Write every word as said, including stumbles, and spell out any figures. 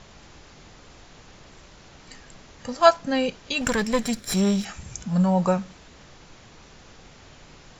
Платные игры для детей много.